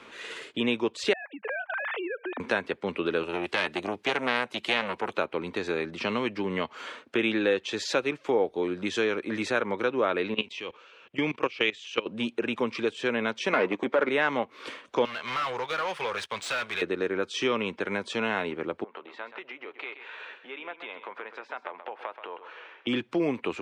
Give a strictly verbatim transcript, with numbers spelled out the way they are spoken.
I negoziati tra rappresentanti appunto delle autorità e dei gruppi armati che hanno portato all'intesa del diciannove giugno per il cessate il fuoco, il, dis- il disarmo graduale e l'inizio di un processo di riconciliazione nazionale, di cui parliamo con Mauro Garofalo, responsabile delle relazioni internazionali per l'appunto di Sant'Egidio, che ieri mattina in conferenza stampa ha un po' fatto il punto su